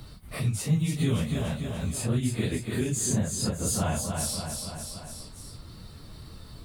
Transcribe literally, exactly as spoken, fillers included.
Continue doing it until you get a good sense of the silence.